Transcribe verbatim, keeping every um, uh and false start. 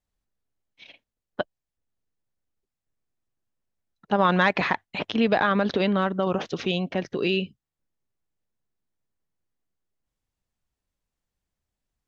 طبعا معاك حق. احكي لي بقى، عملتوا ايه النهارده ورحتوا فين، كلتوا ايه؟